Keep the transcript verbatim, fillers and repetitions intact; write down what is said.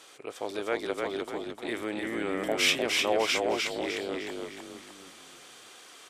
La force des vagues, la vague est venue franchir l'enrochement qui est